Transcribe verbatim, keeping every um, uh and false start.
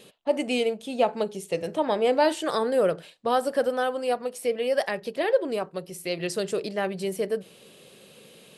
Hadi diyelim ki yapmak istedin. Tamam, yani ben şunu anlıyorum. Bazı kadınlar bunu yapmak isteyebilir ya da erkekler de bunu yapmak isteyebilir. Sonuçta o illa bir cinsiyete